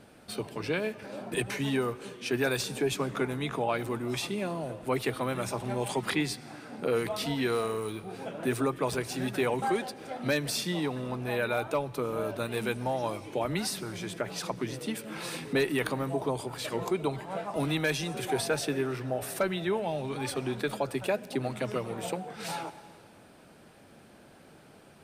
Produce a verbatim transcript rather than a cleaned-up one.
ce projet. Et puis, euh, je veux dire, la situation économique aura évolué aussi. Hein. On voit qu'il y a quand même un certain nombre d'entreprises euh, qui euh, développent leurs activités et recrutent, même si on est à l'attente euh, d'un événement euh, pour Amis, j'espère qu'il sera positif. Mais il y a quand même beaucoup d'entreprises qui recrutent. Donc, on imagine, parce que ça, c'est des logements familiaux, hein, on est sur des T trois, T quatre qui manquent un peu à Montluçon.